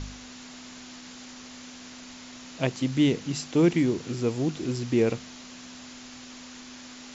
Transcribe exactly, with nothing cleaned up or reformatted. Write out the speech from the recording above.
а тебе историю зовут сбер